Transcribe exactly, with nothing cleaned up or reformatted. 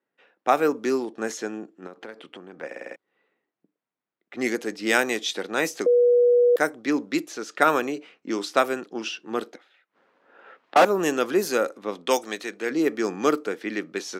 Павел бил отнесен на третото небе. Книгата Деяния четиринайсета как бил бит с камъни и оставен уж мъртъв. Павел не навлиза в догмите дали е бил мъртъв или в безсъзнание.